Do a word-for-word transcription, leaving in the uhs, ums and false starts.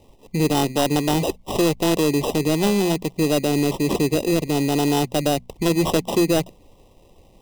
Virág Barnabás szólt arról is, hogy a vállalatok jövedelmezősége érdemben emelkedett, vagyis a cégek